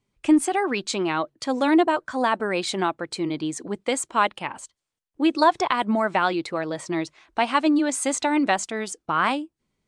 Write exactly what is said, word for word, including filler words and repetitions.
consider reaching out to learn about collaboration opportunities with this podcast. We'd love to add more value to our listeners by having you assist our investors buy,